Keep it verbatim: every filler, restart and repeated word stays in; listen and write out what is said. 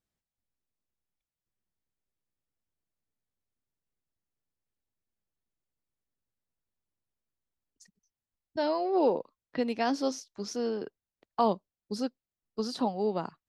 生物，可你刚刚说是不是？哦，不是，不是宠物吧？